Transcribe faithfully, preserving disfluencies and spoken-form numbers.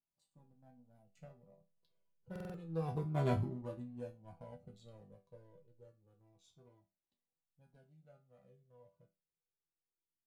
من و را كان اللهم له وليا وحافظا وقائدا وناصرا ودليلا وعينا